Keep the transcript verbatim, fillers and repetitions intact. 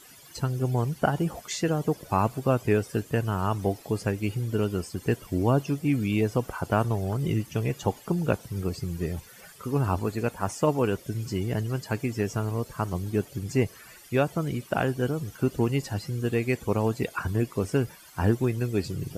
창금은 딸이 혹시라도 과부가 되었을 때나 먹고 살기 힘들어졌을 때 도와주기 위해서 받아놓은 일종의 적금 같은 것인데요. 그걸 아버지가 다 써버렸든지 아니면 자기 재산으로 다 넘겼든지 여하튼 이 딸들은 그 돈이 자신들에게 돌아오지 않을 것을 알고 있는 것입니다.